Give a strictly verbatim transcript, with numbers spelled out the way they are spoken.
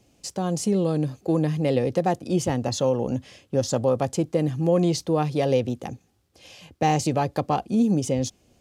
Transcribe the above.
silloin, kun ne löytävät isäntäsolun, jossa voivat sitten monistua ja levitä. Pääsy vaikkapa ihmisen